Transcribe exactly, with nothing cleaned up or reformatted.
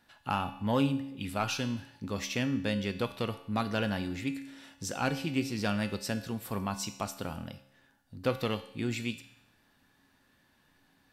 A moim i Waszym gościem będzie dr Magdalena Jóźwik z Archidiecezjalnego Centrum Formacji Pastoralnej. Doktor Jóźwik